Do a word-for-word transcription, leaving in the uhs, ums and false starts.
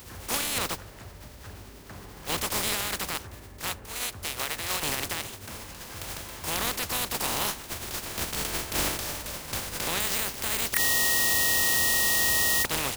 こいい男。男気があるとか、かっこいいって言われるようになりたい。空手家とか？親父がスタイリストにも